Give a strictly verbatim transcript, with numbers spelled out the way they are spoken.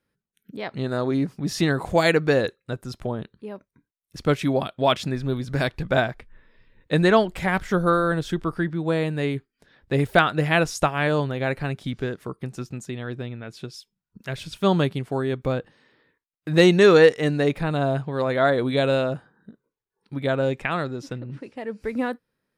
Yep. You know, we've, we've seen her quite a bit at this point. Yep. Especially wa- watching these movies back to back. And they don't capture her in a super creepy way, and they they found they had a style, and they got to kind of keep it for consistency and everything, and that's just that's just filmmaking for you. But they knew it, and they kind of were like, all right, we gotta we gotta counter this, and we gotta bring out